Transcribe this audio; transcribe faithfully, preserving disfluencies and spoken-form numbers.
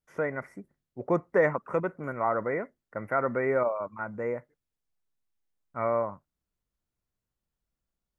طي نفسي. وكنت هتخبط من العربية، كان في عربية معدية. اه.